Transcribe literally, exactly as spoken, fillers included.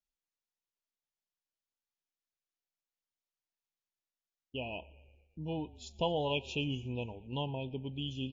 Ya bu tam olarak şey yüzünden oldu. Normalde bu D J'lik